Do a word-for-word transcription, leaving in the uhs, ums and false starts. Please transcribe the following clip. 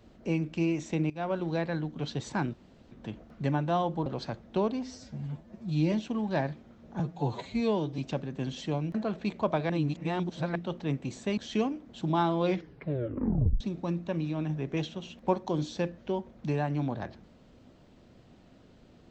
en que se negaba lugar al lucro cesante, demandado por los actores, y en su lugar acogió dicha pretensión, dando al fisco a pagar quinientos treinta y seis, sumado es cincuenta millones de pesos por concepto de daño moral.